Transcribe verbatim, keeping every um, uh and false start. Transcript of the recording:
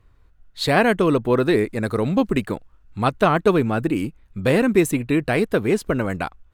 Share ஆட்டோவுல போறது எனக்கு ரொம்ப பிடிக்கும். மத்த ஆட்டோவை மாதிரி பேரம் பேசிக்கிட்டு டயத்த வேஸ்ட் பண்ண வேண்டாம்.